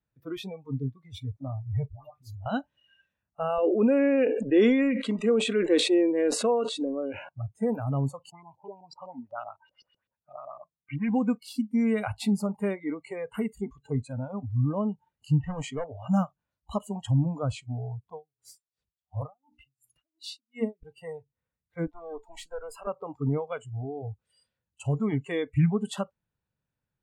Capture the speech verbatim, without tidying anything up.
들으시는 분들도 계시겠구나. 예, 고맙습니다. 아, 오늘 내일 김태훈 씨를 대신해서 진행을 맡은 아나운서 김홍선입니다. 아, 빌보드 키드의 아침 선택 이렇게 타이틀이 붙어 있잖아요. 물론 김태훈 씨가 워낙 팝송 전문가시고 또 저랑 비슷한 시기에 이렇게 그래도 동시대를 살았던 분이어가지고 저도 이렇게 빌보드 차트